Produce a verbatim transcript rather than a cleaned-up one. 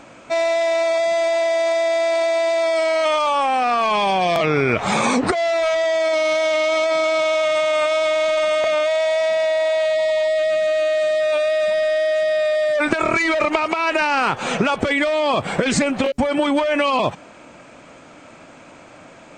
La peinó, el centro fue muy bueno.